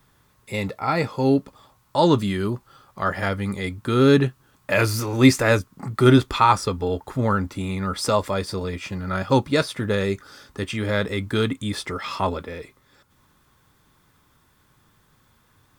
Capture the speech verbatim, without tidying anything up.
And I hope all of you are having a good, as at least as good as possible, quarantine or self-isolation. And I hope yesterday that you had a good Easter holiday.